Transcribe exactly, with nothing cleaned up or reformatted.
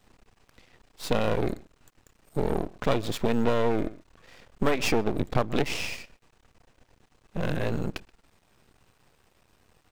So we'll close this window, make sure that we publish, and